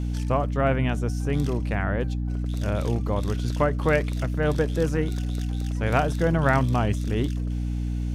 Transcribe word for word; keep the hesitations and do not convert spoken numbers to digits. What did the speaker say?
Start driving as a single carriage. Uh, oh god, which is quite quick. I feel a bit dizzy. So that is going around nicely.